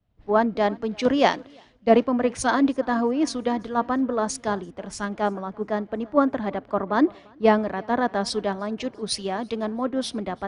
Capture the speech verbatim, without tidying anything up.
penipuan dan pencurian. Dari pemeriksaan diketahui sudah delapan belas kali tersangka melakukan penipuan terhadap korban yang rata-rata sudah lanjut usia dengan modus mendapatkan